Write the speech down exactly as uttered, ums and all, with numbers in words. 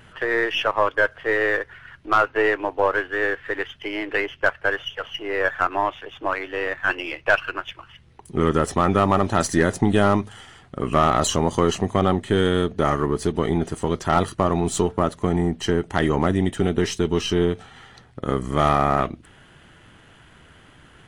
شهادت مرد مبارز فلسطین رئیس دفتر سیاسی حماس اسماعیل هنیه. در خدمت شما. ارادتمندم. منم تسلیت میگم و از شما خواهش میکنم که در رابطه با این اتفاق تلخ برامون صحبت کنید، چه پیامدی میتونه داشته باشه و